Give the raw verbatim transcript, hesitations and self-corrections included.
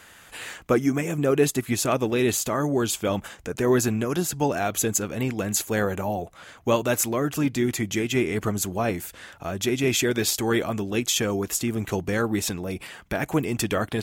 But you may have noticed if you saw the latest Star Wars film that there was a noticeable absence of any lens flare at all. Well, that's largely due to J J Abrams' wife. Uh, J J shared this story on The Late Show with Stephen Colbert recently. Back when Into Darkness